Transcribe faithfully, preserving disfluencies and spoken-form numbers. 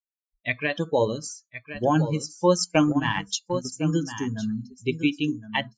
Akratopoulos won his first round match in the singles tournament, defeating